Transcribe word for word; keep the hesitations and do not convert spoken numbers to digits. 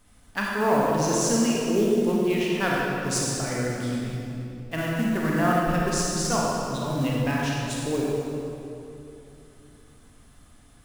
After all, it is a silly, old bookish habit, this diary keeping, and I think the renowned Pepys himself was only a bachelor spoiled.